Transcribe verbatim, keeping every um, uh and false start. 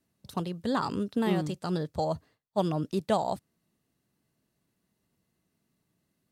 från ibland när mm. jag tittar nu på honom idag.